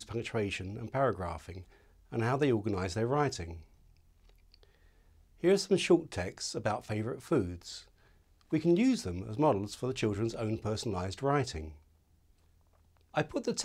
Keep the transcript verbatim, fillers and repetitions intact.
punctuation and paragraphing, and how they organise their writing. Here are some short texts about favourite foods. We can use them as models for the children's own personalised writing. I put the